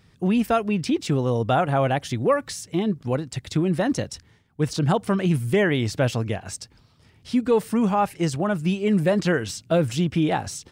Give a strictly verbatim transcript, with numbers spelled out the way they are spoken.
We thought we'd teach you a little about how it actually works and what it took to invent it, with some help from a very special guest. Hugo Fruehauf is one of the inventors of G P S,